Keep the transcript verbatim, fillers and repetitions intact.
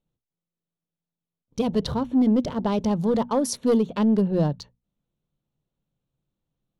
Der betroffene Mitarbeiter wurde ausführlich angehört.